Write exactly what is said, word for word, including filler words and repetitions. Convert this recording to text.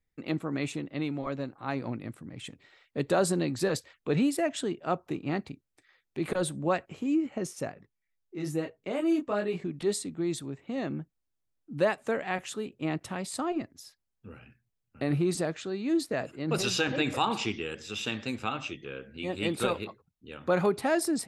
information any more than I own information. It doesn't exist. But he's actually upped the ante, because what he has said is that anybody who disagrees with him, that they're actually anti-science. Right. right. And he's actually used that. In well, it's the same papers. thing Fauci did. It's the same thing Fauci did. He, and, he, and so, he, yeah. But Hotez's